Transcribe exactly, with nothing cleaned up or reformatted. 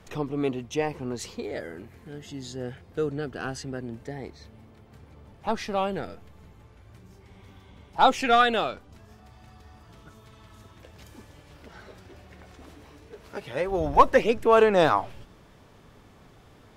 complimented Jack on his hair, and now she's uh, building up to ask him about a date. How should I know? How should I know? Okay, well, what the heck do I do now?